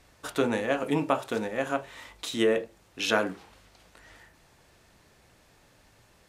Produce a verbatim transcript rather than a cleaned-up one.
partenaire, une partenaire qui est jaloux.